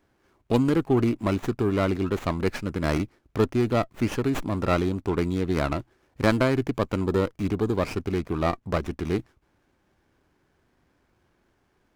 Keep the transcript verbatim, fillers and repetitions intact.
ഒന്നര കോടി മത്സ്യത്തൊഴിലാളികളുടെ സംരക്ഷണത്തിനായി പ്രത്യേക ഫിഷറീസ് മന്ത്രാലയം തുടങ്ങിയവയാണ് രണ്ടായിരത്തി പത്തൊൻപത് ഇരുപത് വർഷത്തിലേക്കുള്ള ബജറ്റിലെ